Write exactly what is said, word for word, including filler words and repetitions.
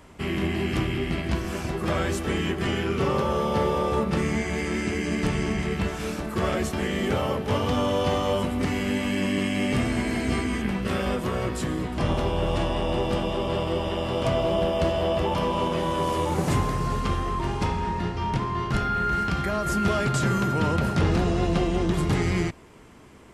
Christ be below me, Christ be above me, never to part. God's might to uphold.